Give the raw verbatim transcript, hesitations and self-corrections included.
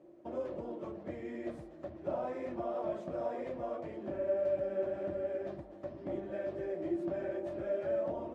Bulduk biz daima aşk, daima millet, millete hizmetle